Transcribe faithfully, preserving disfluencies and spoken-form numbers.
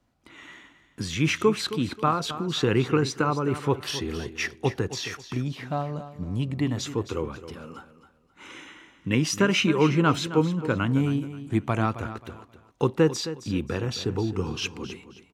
Z žižkovských pásků se rychle stávali fotři, leč otec Šplíchal nikdy nesfotrovatel. Nejstarší Olžina vzpomínka na něj vypadá takto. Otec ji bere sebou do hospody.